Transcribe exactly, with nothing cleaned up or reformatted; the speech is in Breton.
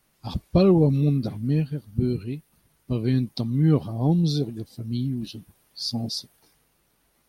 Ar palva mont d'ar merc'her beure pa vezañ tamm muioc'h a amzer ga familhoù zo, sañset.